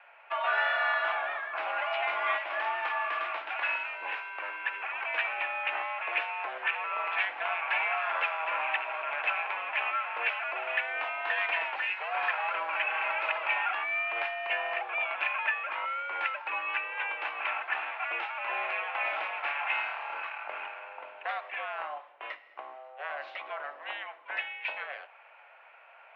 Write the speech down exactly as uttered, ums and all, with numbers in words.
Rockwell, yeah, she got a real big chair.